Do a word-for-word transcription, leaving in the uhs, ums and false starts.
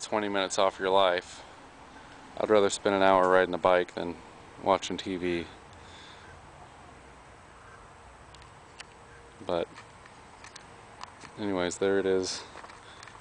twenty minutes off your life. I'd rather spend an hour riding a bike than watching T V. But anyways, there it is.